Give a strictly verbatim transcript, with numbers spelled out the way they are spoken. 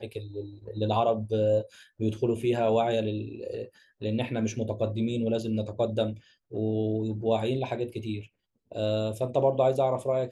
اللي العرب بيدخلوا فيها، واعيه لل... لان احنا مش متقدمين ولازم نتقدم، ويبقوا واعيين لحاجات كتير. فانت برضو عايز اعرف رايك